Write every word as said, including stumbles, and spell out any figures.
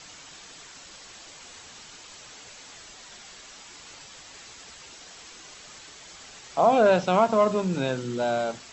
اه سمعت برضو ان